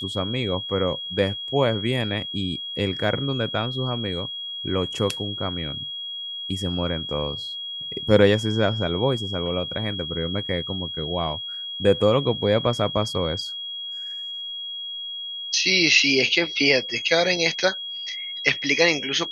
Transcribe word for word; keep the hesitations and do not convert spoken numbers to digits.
tus amigos, pero después viene y el carro en donde estaban sus amigos lo choca un camión y se mueren todos. Eh, Pero ella sí se salvó y se salvó la otra gente, pero yo me quedé como que, wow, de todo lo que podía pasar pasó eso. Sí, sí, es que fíjate, es que ahora en esta explican incluso